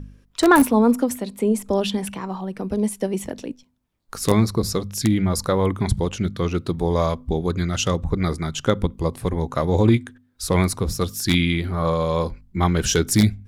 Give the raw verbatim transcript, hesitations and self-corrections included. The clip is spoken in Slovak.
Čo má Slovensko v srdci spoločné s Kávaholikom? Poďme si to vysvetliť. Slovensko v srdci má s Kávaholikom spoločné to, že to bola pôvodne naša obchodná značka pod platformou Kávoholik. Slovensko v srdci uh, máme všetci,